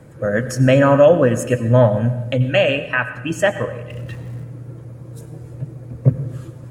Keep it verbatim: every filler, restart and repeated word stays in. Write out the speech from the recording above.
Birds may not always get along and may have to be separated.